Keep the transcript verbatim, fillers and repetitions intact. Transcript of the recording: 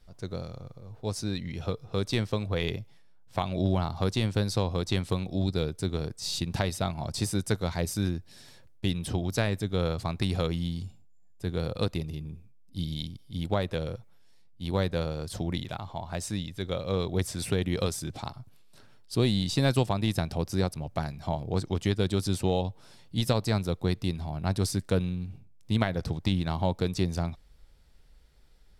这个或是与合合建分回房屋啦、合建分售、合建分屋的这个形态上哦，其实这个还是摒除在这个房地合一这个 二点零 以以外的以外的处理啦，哈，还是以这个二维持税率 百分之二十。所以现在做房地产投资要怎么办？哈，我我觉得就是说，依照这样子的规定哈，那就是跟你买的土地，然后跟建商